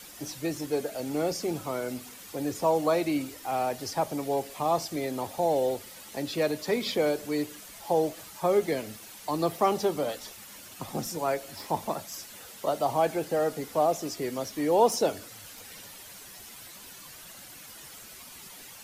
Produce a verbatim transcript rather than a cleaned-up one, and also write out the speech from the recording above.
Just visited a nursing home when this old lady uh, just happened to walk past me in the hall, and she had a T-shirt with Hulk Hogan on the front of it. I was like, what? Like the hydrotherapy classes here must be awesome.